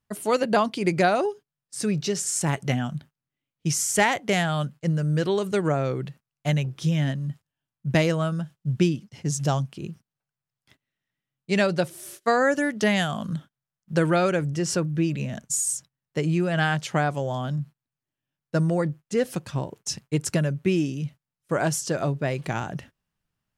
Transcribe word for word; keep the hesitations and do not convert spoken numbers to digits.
for the donkey to go. So he just sat down. He sat down in the middle of the road, and again, Balaam beat his donkey. You know, the further down the road of disobedience that you and I travel on, the more difficult it's going to be for us to obey God.